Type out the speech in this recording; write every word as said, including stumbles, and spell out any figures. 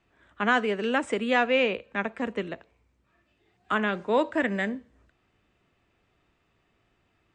ஆனால் அது எதெல்லாம் சரியாகவே நடக்கிறதில்ல. ஆனால் கோகர்ணன்